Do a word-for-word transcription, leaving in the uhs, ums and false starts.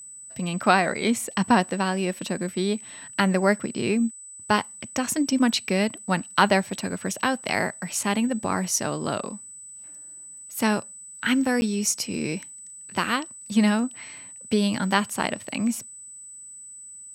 inquiries about the value of photography and the work we do, but it doesn't do much good when other photographers out there are setting the bar so low. So I'm very used to that, you know, being on that side of things.